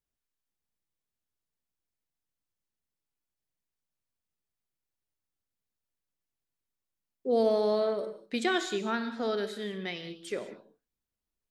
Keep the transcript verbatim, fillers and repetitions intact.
我比较喜欢喝的是美酒，